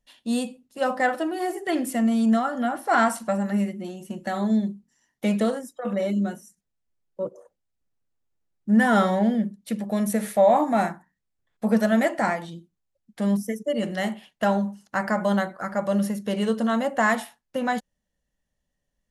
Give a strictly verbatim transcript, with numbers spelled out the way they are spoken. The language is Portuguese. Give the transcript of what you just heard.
E eu quero também residência, né? E não, não é fácil passar na residência, então tem todos os problemas. Não, tipo, quando você forma, porque eu tô na metade. Tô no sexto período, né? Então, acabando, acabando o sexto período, eu tô na metade. Tem mais